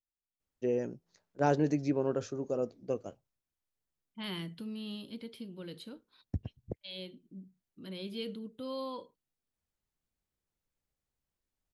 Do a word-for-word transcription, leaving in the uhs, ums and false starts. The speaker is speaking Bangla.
যে রাজনৈতিক জীবন ওটা শুরু করা দরকার। হ্যাঁ, তুমি এটা ঠিক বলেছো। এ, মানে এই যে দুটো